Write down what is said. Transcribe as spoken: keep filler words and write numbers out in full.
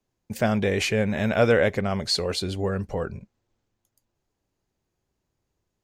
Foundation and other economic sources were important.